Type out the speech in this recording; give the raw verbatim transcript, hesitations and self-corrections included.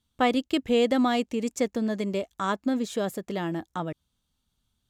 പരിക്ക് ഭേദമായി തിരിച്ചെത്തുന്നതിന്റെ ആത്മവിശ്വാസത്തിലാണ് അവൾ